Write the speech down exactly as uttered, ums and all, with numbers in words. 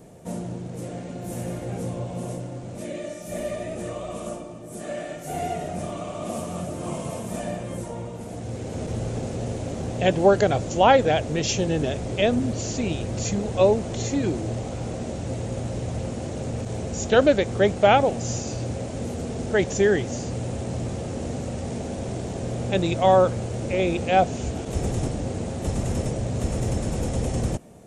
And we're going to fly that mission in an M C two oh two. Sturmovik, great battles. Great series. And the R A F